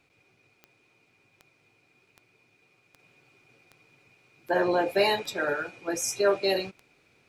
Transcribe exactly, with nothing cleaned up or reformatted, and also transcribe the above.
The Levanter was still getting